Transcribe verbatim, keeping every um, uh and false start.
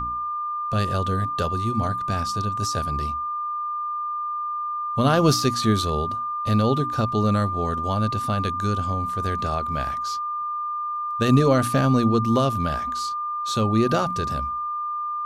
by Elder W. Mark Bassett of the seventy. When I was six years old, an older couple in our ward wanted to find a good home for their dog Max. They knew our family would love Max, so we adopted him.